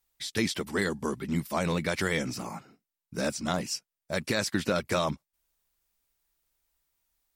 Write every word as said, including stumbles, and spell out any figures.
Taste of rare bourbon you finally got your hands on. That's nice. At Caskers dot com.